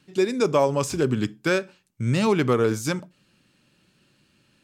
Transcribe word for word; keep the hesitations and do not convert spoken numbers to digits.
de dağılmasıyla birlikte neoliberalizm